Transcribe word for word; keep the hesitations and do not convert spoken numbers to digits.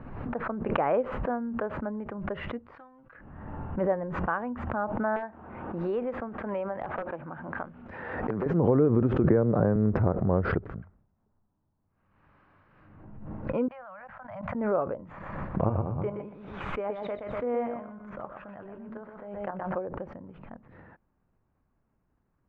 davon begeistern, dass man mit Unterstützung, mit einem Sparringspartner jedes Unternehmen erfolgreich machen kann. In wessen Rolle würdest du gern einen Tag mal schlüpfen? In die Rolle von Anthony Robbins, Aha. den ich sehr schätze und auch schon erleben durfte, ganz tolle Persönlichkeit.